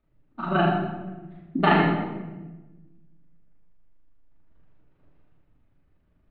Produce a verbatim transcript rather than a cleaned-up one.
A ver, dale.